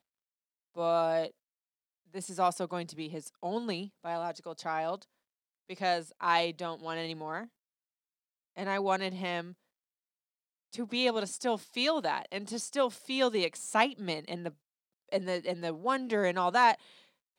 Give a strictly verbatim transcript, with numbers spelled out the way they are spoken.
but this is also going to be his only biological child because I don't want any more. And I wanted him to be able to still feel that and to still feel the excitement and the and the and the wonder and all that.